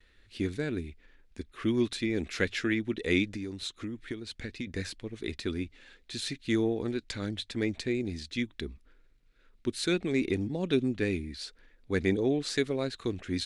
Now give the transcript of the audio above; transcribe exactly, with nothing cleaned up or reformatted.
Chiavelli, that cruelty and treachery would aid the unscrupulous petty despot of Italy to secure and at times to maintain his dukedom. But certainly in modern days, when in all civilized countries